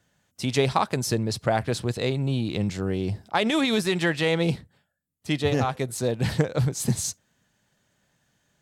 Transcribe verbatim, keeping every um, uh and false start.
T J Hawkinson missed practice with a knee injury. I knew he was injured, Jamie. T J Hawkinson was this.